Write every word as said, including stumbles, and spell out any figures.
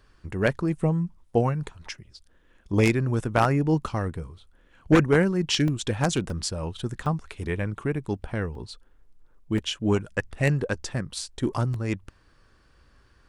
directly from foreign countries, laden with valuable cargoes, would rarely choose to hazard themselves to the complicated and critical perils which would attend attempts to unlade